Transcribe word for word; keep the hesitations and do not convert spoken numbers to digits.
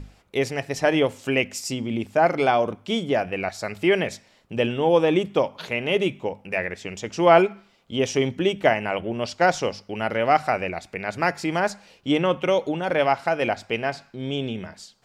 es necesario flexibilizar la horquilla de las sanciones del nuevo delito genérico de agresión sexual, y eso implica en algunos casos una rebaja de las penas máximas y en otro una rebaja de las penas mínimas.